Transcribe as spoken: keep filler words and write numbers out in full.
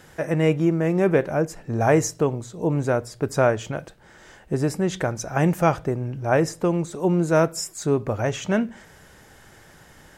Energiemenge wird als Leistungsumsatz bezeichnet. Es ist nicht ganz einfach, den Leistungsumsatz zu berechnen.